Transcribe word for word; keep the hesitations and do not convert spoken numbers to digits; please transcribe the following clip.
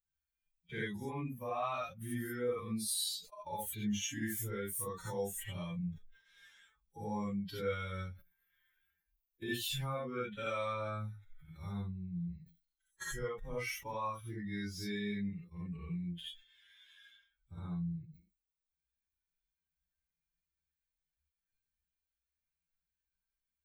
Der Grund war, wie wir uns auf dem Spielfeld verkauft haben. Und äh, ich habe da ähm, Körpersprache gesehen und, und ähm,